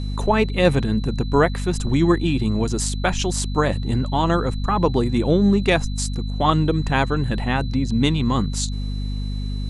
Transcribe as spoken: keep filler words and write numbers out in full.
quite evident that the breakfast we were eating was a special spread in honor of probably the only guests the Quondam Tavern had had these many months.